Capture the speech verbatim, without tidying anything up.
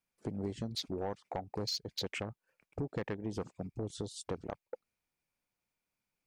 invasions, wars, conquests, et cetera, two categories of composers developed.